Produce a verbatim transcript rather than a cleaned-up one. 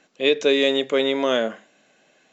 Это я не понимаю.